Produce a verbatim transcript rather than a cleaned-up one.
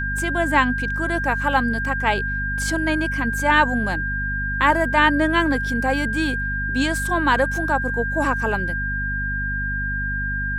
मोनसे मोजां फिटखौ रोखा खालामनो थाखाय थिसननायनि खान्थिया आबुंमोन, आरो दा नों आंनो खिन्थायो दि बेयो सम आरो फुंखाफोरखौ खहा खालामदों!